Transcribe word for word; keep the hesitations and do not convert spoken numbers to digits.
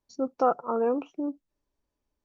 Sınıfta alıyor musun?